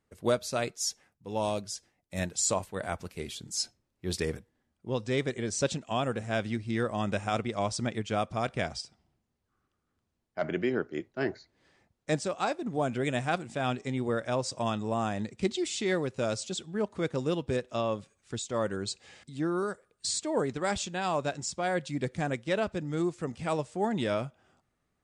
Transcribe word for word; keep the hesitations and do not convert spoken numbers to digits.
of websites, blogs, and software applications. Here's David. Well, David, it is such an honor to have you here on the How to Be Awesome at Your Job podcast. Happy to be here, Pete. Thanks. And so I've been wondering, and I haven't found anywhere else online, could you share with us, just real quick, a little bit of, for starters, your story, the rationale that inspired you to kind of get up and move from California